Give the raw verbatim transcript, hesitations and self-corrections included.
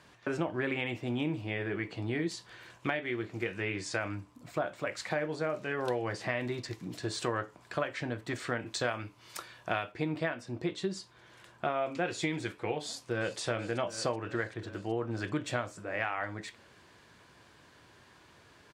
There's not really anything in here that we can use. Maybe we can get these um, flat flex cables out. They're always handy to, to store a collection of different um, uh, pin counts and pitches. Um, that assumes, of course, that um, they're not soldered directly to the board, and there's a good chance that they are, in which